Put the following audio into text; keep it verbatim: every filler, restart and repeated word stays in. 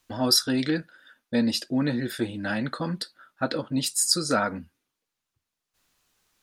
Baumhausregel: Wer nicht ohne Hilfe hineinkommt, hat auch nichts zu sagen.